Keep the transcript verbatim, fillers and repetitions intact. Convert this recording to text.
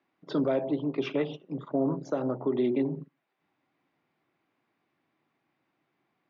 zum weiblichen Geschlecht in Form seiner Kollegin